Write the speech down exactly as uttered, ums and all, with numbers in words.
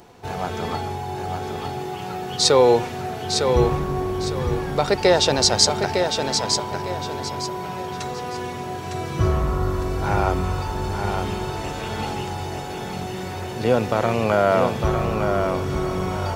Tama, tama. Tama, tama. So, so, so, bakit kaya siya nasasaktan? Bakit kaya siya nasasaktan? Kaya siya nasasaktan? Um, um, Leon, parang, uh, Leon, parang, uh,